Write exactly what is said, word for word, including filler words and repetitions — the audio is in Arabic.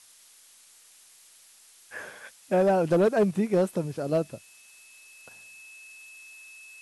لا لا ده الواد انتيكا يا اسطى مش قلاطه.